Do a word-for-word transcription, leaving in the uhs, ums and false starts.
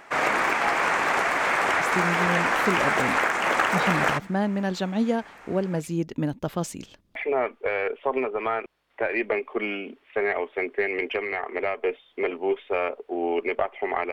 الفلسطينيين في الأردن. محمد عثمان من الجمعية والمزيد من التفاصيل. احنا صرنا زمان تقريبا كل سنة أو سنتين بنجمع ملابس ملبوسة ونبعثهم على